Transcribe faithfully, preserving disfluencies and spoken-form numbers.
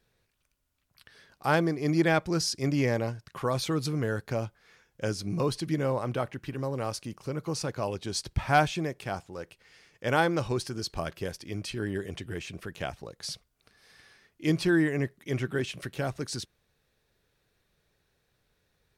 I'm in Indianapolis, Indiana, the crossroads of America. As most of you know, I'm Doctor Peter Malinowski, clinical psychologist, passionate Catholic, and I'm the host of this podcast, Interior Integration for Catholics. Interior Inter- Integration for Catholics is